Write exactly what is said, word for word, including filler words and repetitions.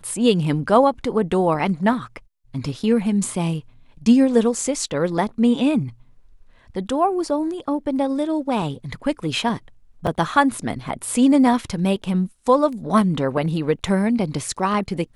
seeing him go up to a door and knock, and to hear him say, "Dear little sister, let me in." The door was only opened a little way and quickly shut, but the huntsman had seen enough to make him full of wonder when he returned and described to the